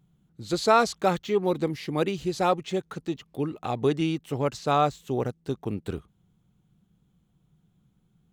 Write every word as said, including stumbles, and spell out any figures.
زٕساس کاہ چہِ مردم شمٲری حسابہٕ چھےٚ خٕطٕچ کُل آبٲدی ژُہأٹھ ساس ژور ہتھ تہٕ کنتٔرہ۔